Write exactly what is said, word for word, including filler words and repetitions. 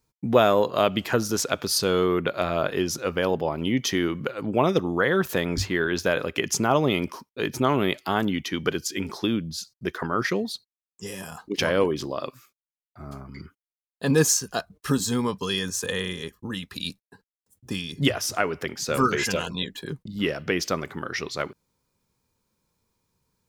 Well, uh, because this episode uh, is available on YouTube, one of the rare things here is that like it's not only inc- it's not only on YouTube, but it includes the commercials. Yeah, which I always love. Um, and this uh, presumably is a repeat. The yes, I would think so. Version based on, on YouTube. Yeah, based on the commercials, I would.